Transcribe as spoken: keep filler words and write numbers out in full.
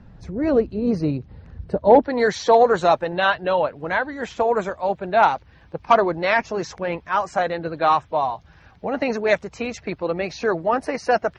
It's really easy to open your shoulders up and not know it. Whenever your shoulders are opened up, the putter would naturally swing outside into the golf ball. One of the things that we have to teach people to make sure once they set the